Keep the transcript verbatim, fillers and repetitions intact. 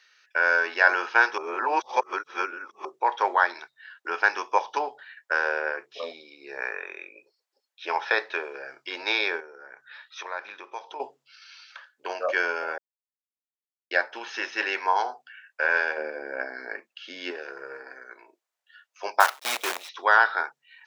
Euh, il y a le vin de l'autre, le, le Porto Wine, le vin de Porto, euh, qui, euh, qui en fait euh, est né euh, sur la ville de Porto. Donc euh, il y a tous ces éléments euh, qui euh, font partie de l'histoire